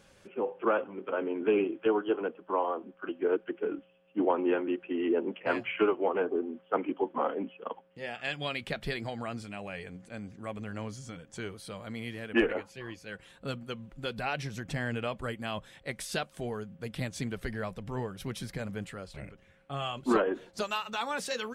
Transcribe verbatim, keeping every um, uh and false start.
feel threatened, but I mean, they, they were giving it to Braun pretty good because he won the M V P, and Kemp yeah. should have won it in some people's minds. So yeah, and well, he kept hitting home runs in L A and, and rubbing their noses in it too. So I mean, he had a pretty yeah. good series there. The, the the Dodgers are tearing it up right now, except for they can't seem to figure out the Brewers, which is kind of interesting. Right. But, um, so, right. So now I want to say the